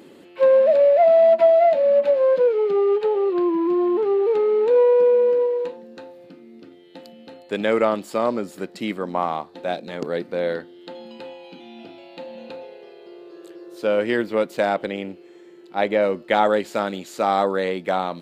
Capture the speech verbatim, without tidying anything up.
The note on some is the Tiver Ma, that note right there. So here's what's happening. I go ga re sa ni sa re ga